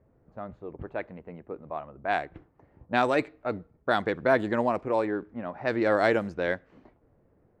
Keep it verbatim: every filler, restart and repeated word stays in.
so it'll protect anything you put in the bottom of the bag. Now, like a brown paper bag, you're going to want to put all your you know, heavier items there.